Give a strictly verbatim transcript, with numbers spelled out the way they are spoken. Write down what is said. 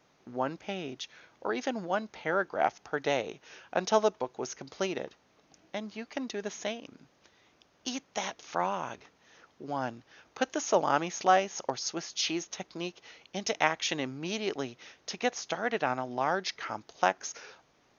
one page, or even one paragraph per day until the book was completed. And you can do the same. Eat that frog. one. Put the salami slice or Swiss cheese technique into action immediately to get started on a large, complex